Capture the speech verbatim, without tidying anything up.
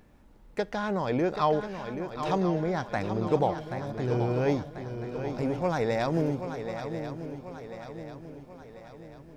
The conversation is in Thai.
ก็กล้าหน่อยเลือกเอาถ้ามึงไม่อยากแต่งมึงก็บอกแต่งไปเลยอายุเท่าไหร่แล้วมึง